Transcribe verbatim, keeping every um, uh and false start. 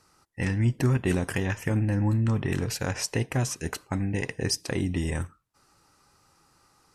El mito de la creación del mundo de los aztecas expande esta idea.